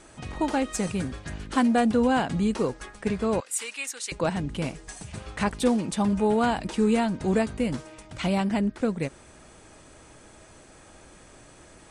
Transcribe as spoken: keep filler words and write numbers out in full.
포괄적인 한반도와 미국 그리고 세계 소식과 함께 각종 정보와 교양, 오락 등 다양한 프로그램